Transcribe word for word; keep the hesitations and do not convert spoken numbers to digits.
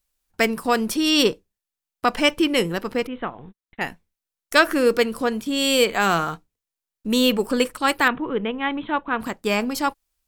เป็นคนที่ประเภทที่หนึ่งและประเภทที่สองค่ะก็คือเป็นคนที่เอ่อมีบุคลิกคล้อยตามผู้อื่นได้ง่ายไม่ชอบความขัดแย้งไม่ชอบ